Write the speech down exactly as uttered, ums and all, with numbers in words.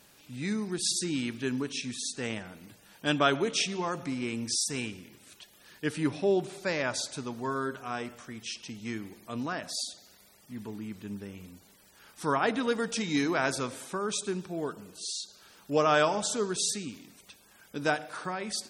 you received in which you stand, and by which you are being saved, if you hold fast to the word I preached to you, unless you believed in vain. For I delivered to you as of first importance what I also received, that Christ